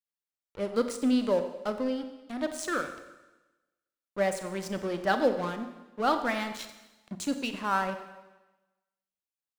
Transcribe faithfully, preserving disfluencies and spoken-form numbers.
It looks to me both ugly and absurd. Whereas a reasonably double one, well-branched, and two feet high,